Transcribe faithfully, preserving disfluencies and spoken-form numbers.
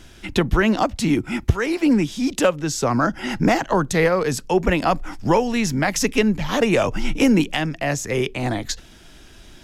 to bring up to you. Braving the heat of the summer, Matt Orteo is opening up Rolly's Mexican Patio in the M S A Annex.